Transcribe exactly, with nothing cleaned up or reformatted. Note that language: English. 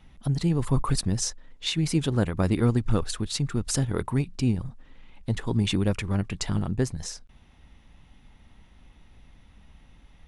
On the day before Christmas, she received a letter by the early post which seemed to upset her a great deal, and told me she would have to run up to town on business.